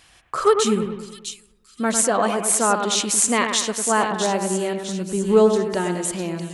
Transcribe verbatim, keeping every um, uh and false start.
Could you? Marcella had sobbed as she snatched the flat and raggedy end from the bewildered Dinah's hand.